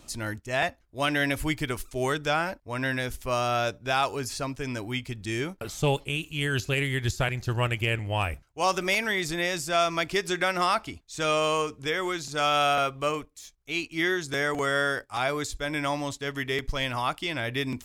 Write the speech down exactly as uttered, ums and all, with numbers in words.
in our debt, wondering if we could afford that, wondering if uh, that was something that we could do. So eight years later, you're deciding to run again. Why? Well, the main reason is uh, my kids are done hockey. So there was uh, about eight years there where I was spending almost every day playing hockey, and I didn't